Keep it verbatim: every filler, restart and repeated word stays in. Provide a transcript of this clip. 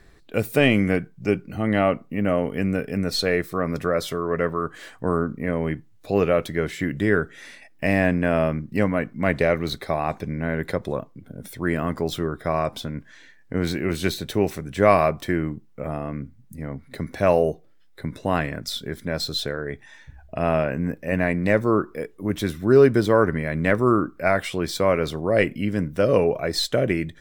a thing that, that hung out, you know, in the in the safe or on the dresser or whatever, or, you know, we pull it out to go shoot deer. And, um, you know, my, my dad was a cop, and I had a couple of, three uncles who were cops, and it was, it was just a tool for the job to, um, you know, compel compliance if necessary. Uh, and, and I never, which is really bizarre to me, I never actually saw it as a right, even though I studied